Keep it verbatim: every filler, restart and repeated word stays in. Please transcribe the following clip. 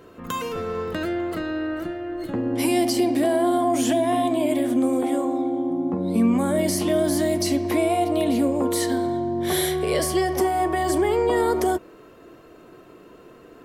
Я тебя уже не ревную, и мои слезы теперь не льются. Если ты